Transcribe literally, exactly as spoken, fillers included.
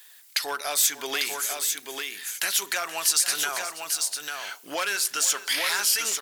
toward us who believe. Toward us who believe. That's what God wants us That's to know. What God wants us to know. What is the surpassing